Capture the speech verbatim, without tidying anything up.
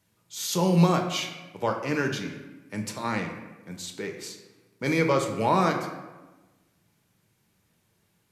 so much of our energy and time and space. Many of us want